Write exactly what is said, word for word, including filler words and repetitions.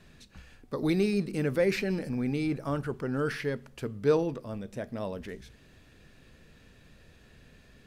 But we need innovation and we need entrepreneurship to build on the technologies.